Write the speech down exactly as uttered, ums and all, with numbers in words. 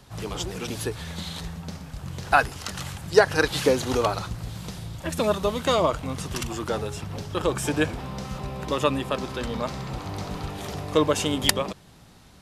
Nie ma żadnej różnicy. Adi, jak ta replika jest zbudowana? Jak w standardowych kałach, no co tu dużo gadać. Trochę oksydy, chyba żadnej farby tutaj nie ma. Kolba się nie giba.